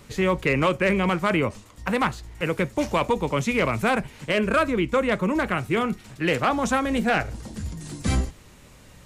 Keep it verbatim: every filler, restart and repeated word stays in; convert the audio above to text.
Deseo que no tenga malfario. Además, en lo que poco a poco consigue avanzar, en Radio Vitoria con una canción le vamos a amenizar.